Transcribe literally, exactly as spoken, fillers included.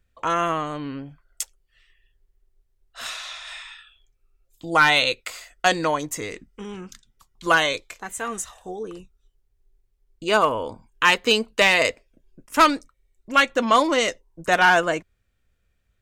um, like anointed. Mm. Like that sounds holy. Yo, I think that from like the moment that I like